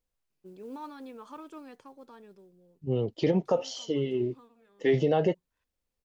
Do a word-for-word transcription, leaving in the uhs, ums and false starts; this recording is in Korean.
육만 원이면 하루 종일 타고 다녀도 뭐 음, 기름값이 비싸다고 하면 들긴 하겠,